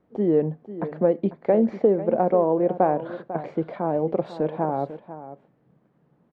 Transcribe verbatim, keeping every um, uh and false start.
dyn, ac mae ugain llyfr ar ôl i'r ferch allu cael dros yr haf.